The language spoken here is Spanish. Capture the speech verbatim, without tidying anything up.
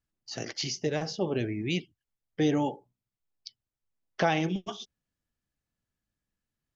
O sea, el chiste era sobrevivir, pero caemos